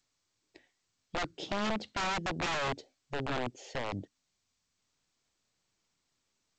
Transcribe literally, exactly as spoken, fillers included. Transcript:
"You can't buy the world," the words said.